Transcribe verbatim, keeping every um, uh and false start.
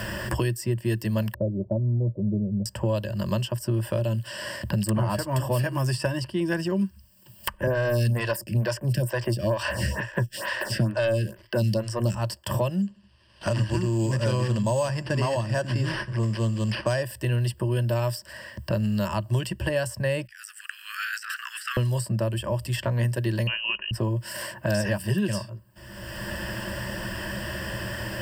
projiziert wird, den man quasi rammen muss, um den in das Tor der anderen Mannschaft zu befördern. Dann so eine Aber Art fährt man, Tron. Fährt man sich da nicht gegenseitig um? Äh, nee, das ging, das ging tatsächlich auch. äh, dann, dann so eine Art Tron. Also wo du äh, so eine Mauer hinter dir herziehst, so, so, so ein Schweif, den du nicht berühren darfst. Dann eine Art Multiplayer-Snake, also wo du äh, Sachen aufsammeln musst und dadurch auch die Schlange hinter dir länger. So, äh, ja, wild. Genau.